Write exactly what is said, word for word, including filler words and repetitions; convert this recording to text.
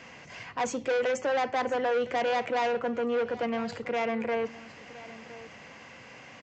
Así que el resto de la tarde lo dedicaré a crear el contenido que tenemos que crear en redes.